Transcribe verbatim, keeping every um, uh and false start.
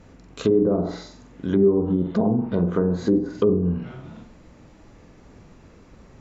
Kay Das, Leo Hee Tong, and Francis Ng.